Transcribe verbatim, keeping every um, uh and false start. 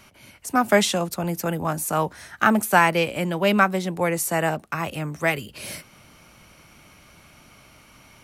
It's my first show of twenty twenty-one, so I'm excited. And the way my vision board is set up, I am ready.